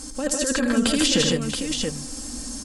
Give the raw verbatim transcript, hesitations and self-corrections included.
What circumlocution?